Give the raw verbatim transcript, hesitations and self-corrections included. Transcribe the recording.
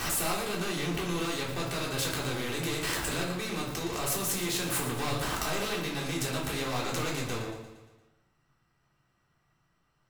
ಸಾವಿರದ ಎಂಟುನೂರ ಎಪ್ಪತ್ತರ ದಶಕದ ವೇಳೆಗೆ ರಗ್ಬಿ ಮತ್ತು ಅಸೋಸಿಯೇಷನ್ ಫುಟ್ಬಾಲ್ ಐರ್ಲೆಂಡಿನಲ್ಲಿ ಜನಪ್ರಿಯವಾಗತೊಡಗಿದ್ದವು.